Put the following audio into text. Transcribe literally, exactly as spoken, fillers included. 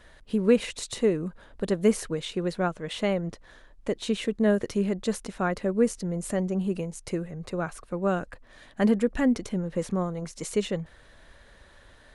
He wished too, but of this wish he was rather ashamed, that she should know that he had justified her wisdom in sending Higgins to him to ask for work, and had repented him of his morning's decision.